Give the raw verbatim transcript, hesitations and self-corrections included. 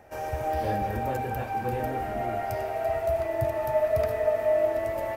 Dan berubah tetap kepada